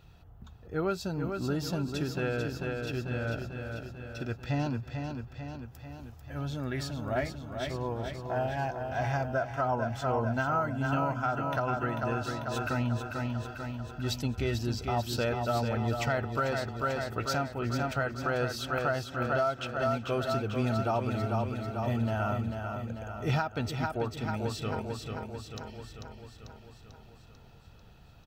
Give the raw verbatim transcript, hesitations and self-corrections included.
It wasn't, it wasn't listened to the to the to the pen. It wasn't listened right. So I, I have that problem. So now you know how to calibrate this screen, screen, screen, just in case this offset. Um, when you try to press, press. For example, if you try to press Chrysler Dodge, then it goes to the B M W, and um, it happens before to me. So.